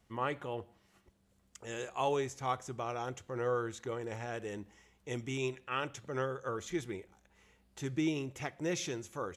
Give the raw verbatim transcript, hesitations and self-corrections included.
Michael uh, always talks about entrepreneurs going ahead and, and being entrepreneur, or excuse me, to being technicians first.